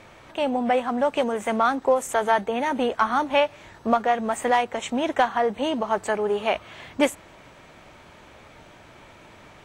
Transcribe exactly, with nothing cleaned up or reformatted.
के मुंबई हमलों के मुल्जिमान को सजा देना भी अहम है, मगर मसला कश्मीर का हल भी बहुत जरूरी है, जिस